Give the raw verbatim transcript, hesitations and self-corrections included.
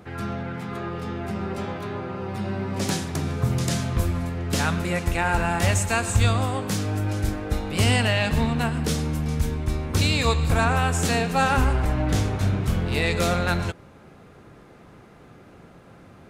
Cambia cada estación, viene una y otra se va. Llegó la noche.